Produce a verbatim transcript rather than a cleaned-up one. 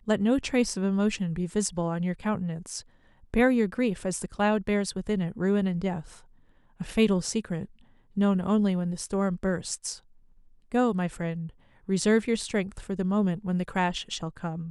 Let no trace of emotion be visible on your countenance. Bear your grief as the cloud bears within it ruin and death, a fatal secret, known only when the storm bursts. Go, my friend, reserve your strength for the moment when the crash shall come.